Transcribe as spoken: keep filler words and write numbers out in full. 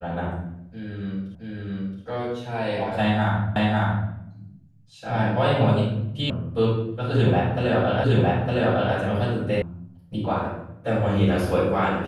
แล้วนะอืมอืมก็ใช่อ๋อครับชายหาดชายหาดใช่ใช่เพราะอย่างหัวหินพี่ปุ๊บก็คือถึงแล้วก็เลยแบบเออถึงแล้วก็เลยแบบเอออาจจะไม่ค่อยตื่นเต้นดีกว่าแต่หัวหินอะสวยกว่านะ